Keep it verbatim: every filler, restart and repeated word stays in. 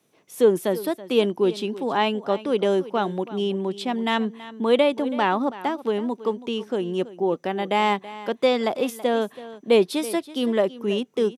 Xưởng sản xuất tiền của chính phủ Anh có tuổi đời khoảng một nghìn một trăm năm, mới đây thông báo hợp tác với một công ty khởi nghiệp của Canada có tên là Exter để chiết xuất kim loại quý từ